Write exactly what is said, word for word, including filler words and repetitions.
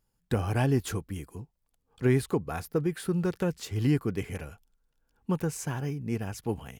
टहराले छोपिएको र यसको वास्तविक सुन्दरता छेलिएको देखेर म त सारै निराश पो भएँ।